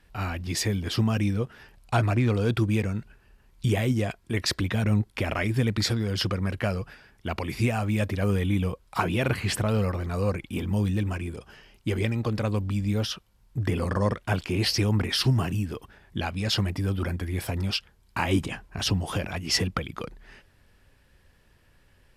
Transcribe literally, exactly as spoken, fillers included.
a Giselle de su marido, al marido lo detuvieron y a ella le explicaron que a raíz del episodio del supermercado, la policía había tirado del hilo, había registrado el ordenador y el móvil del marido y habían encontrado vídeos del horror al que ese hombre, su marido, la había sometido durante diez años a ella, a su mujer, a Giselle Pelicot.